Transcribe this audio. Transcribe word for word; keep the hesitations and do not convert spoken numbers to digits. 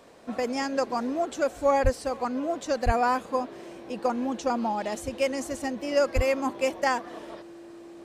Empeñando con mucho esfuerzo, con mucho trabajo y con mucho amor. Así que en ese sentido creemos que esta